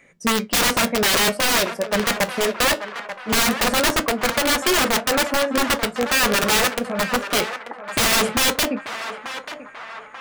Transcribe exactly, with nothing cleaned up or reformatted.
si quiero ser generoso, el setenta por ciento, las personas se comportan así, o sea, apenas son el veinte por ciento de los reales personajes que se les nota que